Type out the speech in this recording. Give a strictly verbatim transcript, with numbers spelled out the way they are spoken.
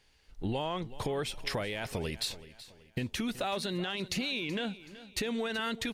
Long course triathletes. In two thousand nineteen, Tim went on to